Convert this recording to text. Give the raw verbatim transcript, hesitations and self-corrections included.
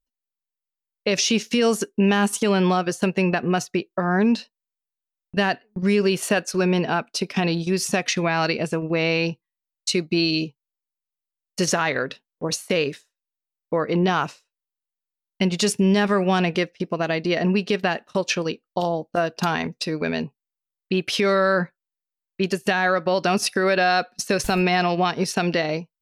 if she feels masculine love is something that must be earned, that really sets women up to kind of use sexuality as a way to be desired or safe or enough. And you just never want to give people that idea. And we give that culturally all the time to women. Be pure, be desirable, don't screw it up, so some man will want you someday.